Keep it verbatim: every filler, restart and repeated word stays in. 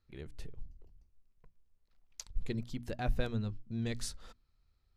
negative two. Going to keep the F M in the mix